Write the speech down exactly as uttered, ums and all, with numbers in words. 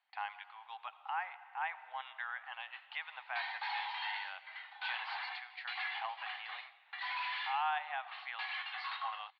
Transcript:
time to Google, but I I wonder, and I, given the fact that it is the uh, Genesis two Church of Health and Healing, I have a feeling that this is one of those